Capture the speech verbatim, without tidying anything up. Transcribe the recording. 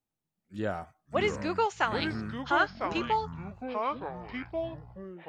Yeah. What is Google selling? What is Google huh? selling? People? Huh? People?